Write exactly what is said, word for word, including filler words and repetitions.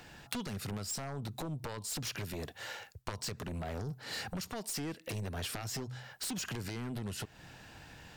toda a informação de como pode subscrever. Pode ser por e-mail, mas pode ser, ainda mais fácil, subscrevendo no seu...